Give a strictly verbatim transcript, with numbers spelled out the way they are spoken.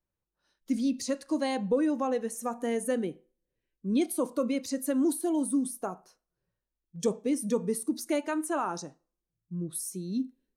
Tví předkové bojovali ve svaté zemi. Něco v tobě přece muselo zůstat. Dopis do biskupské kanceláře. Musí?